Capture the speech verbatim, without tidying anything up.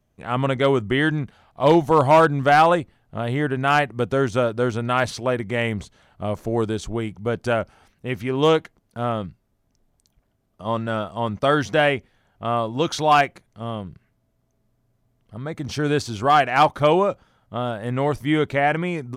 I'm going to go with Bearden over Hardin Valley uh, here tonight, but there's a, there's a nice slate of games uh, for this week. But uh, if you look um, on uh, on Thursday, uh, looks like um, I'm making sure this is right. Alcoa uh, and Northview Academy